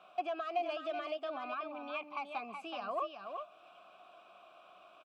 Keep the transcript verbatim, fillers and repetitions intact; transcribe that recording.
जमाने नई जमाने का हमार नियर फैशन सी हो।